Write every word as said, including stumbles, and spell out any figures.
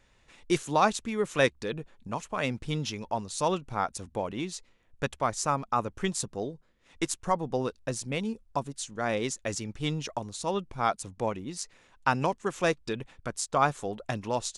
If light be reflected not by impinging on the solid parts of bodies, but by some other principle, it's probable that as many of its rays as impinge on the solid parts of bodies are not reflected but stifled and lost